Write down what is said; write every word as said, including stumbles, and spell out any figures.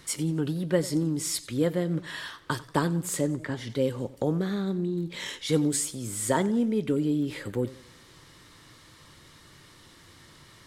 Svým líbezným zpěvem a tancem každého omámí, že musí za nimi do jejich vodí.